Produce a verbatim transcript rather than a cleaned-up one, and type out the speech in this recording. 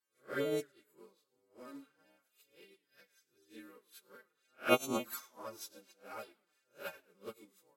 squared equals one half a x zero squared. That's my constant value that I've been looking for.